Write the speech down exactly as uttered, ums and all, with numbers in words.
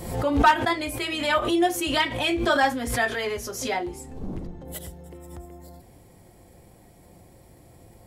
compartan este video y nos sigan en todas nuestras redes sociales.